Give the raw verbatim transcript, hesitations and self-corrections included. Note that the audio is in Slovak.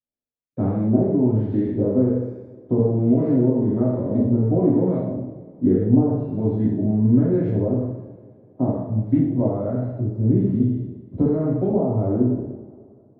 Tá najdôležitejšia vec, ktorú môžeme urobiť na to, aby sme boli bohatí, je mať vo zvyku manažovať a vytvárať zvyky, ktoré nám pomáhajú